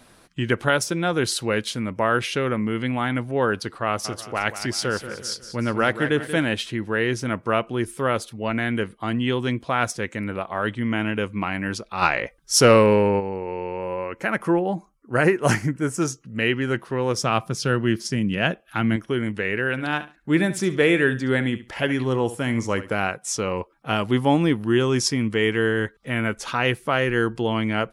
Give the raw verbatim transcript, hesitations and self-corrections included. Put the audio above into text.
You depressed another switch and the bar showed a moving line of words across its waxy surface. When the record had finished, he raised and abruptly thrust one end of unyielding plastic into the argumentative miner's eye. So, kind of cruel, right? Like, this is maybe the cruelest officer we've seen yet. I'm including Vader in that. We didn't see Vader do any petty little things like that. So uh, we've only really seen Vader and a TIE fighter blowing up